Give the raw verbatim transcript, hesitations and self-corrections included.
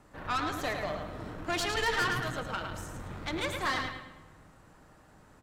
On the circle. Push it with a half whistle pumps. And this time,